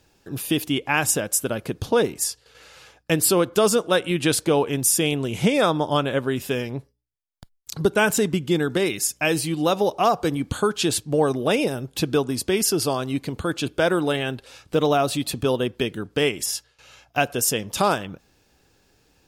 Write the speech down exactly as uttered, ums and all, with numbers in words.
fifty assets that I could place. And so it doesn't let you just go insanely ham on everything, but that's a beginner base. As you level up and you purchase more land to build these bases on, you can purchase better land that allows you to build a bigger base at the same time.